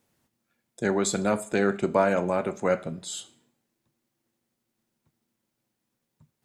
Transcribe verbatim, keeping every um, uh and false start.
There was enough there to buy a lot of weapons.